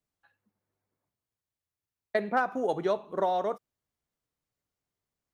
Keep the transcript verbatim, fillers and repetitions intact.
เป็นภาพผู้อพยพรอรถ